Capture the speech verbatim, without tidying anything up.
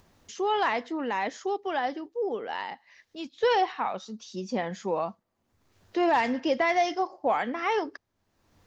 说来就来，说不来就不来，你最好是提前说，对吧？你给大家一个缓，哪有